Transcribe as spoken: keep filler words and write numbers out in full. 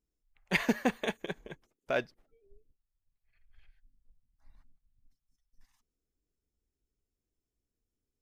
Tadi